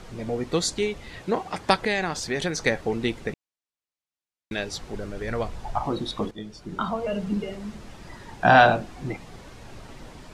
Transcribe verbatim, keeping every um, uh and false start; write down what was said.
nemovitosti, no a také na svěřenské fondy, které dnes budeme věnovat. Ahoj, Zuzko. Ahoj, dobrý den. Uh, ne.